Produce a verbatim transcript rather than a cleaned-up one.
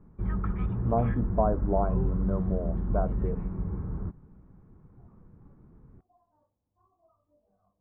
ninety-five lines and no more. That's it.